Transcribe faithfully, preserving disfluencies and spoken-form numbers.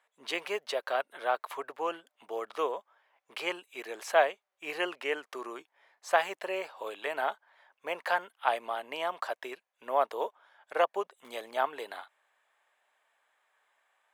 ᱡᱮᱜᱮᱫ ᱡᱟᱠᱟᱛ ᱨᱟᱜᱽ ᱯᱷᱩᱴᱵᱚᱞ ᱵᱳᱨᱰ ᱫᱚ ᱜᱮᱞ ᱤᱨᱟᱹᱞ ᱥᱟᱭ ᱤᱨᱟᱹᱞ ᱜᱮᱞ ᱛᱩᱨᱩᱭ ᱥᱟᱹᱦᱤᱛ ᱨᱮ ᱦᱳᱭ ᱞᱮᱱᱟ, ᱢᱮᱱᱠᱷᱟᱱ ᱟᱭᱢᱟ ᱱᱮᱭᱟᱢ ᱠᱷᱟᱹᱛᱤᱨ ᱱᱚᱣᱟ ᱫᱚ ᱨᱟᱹᱯᱩᱫ ᱧᱮᱞᱧᱟᱢ ᱞᱮᱱᱟ ᱾